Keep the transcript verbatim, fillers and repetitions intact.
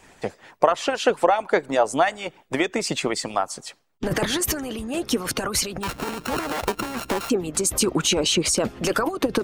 прошедших в рамках Дня знаний две тысячи восемнадцать. На торжественной линейке во второй средней школе Турова около ста семидесяти учащихся. Для кого-то это